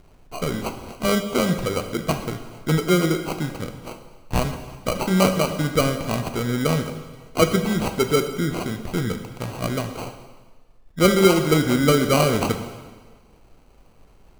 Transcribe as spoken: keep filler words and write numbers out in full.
So, I'm going to like the buses, in the early super. Um, that's the might not be down past any longer. I could use the dirt juice in Finland, so I like it. Then the old lady laid eyes.